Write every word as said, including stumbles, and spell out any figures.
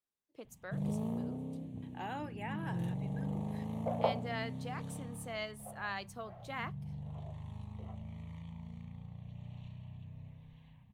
Pittsburgh because he moved. Oh, yeah. Happy move. And uh, Jackson says, I told Jack.